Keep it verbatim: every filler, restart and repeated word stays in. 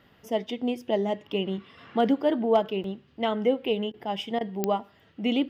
सरचिटणीस प्रल्हाद केणी, मधुकर बुवा केणी, नामदेव केणी, काशीनाथ बुवा, दिलीप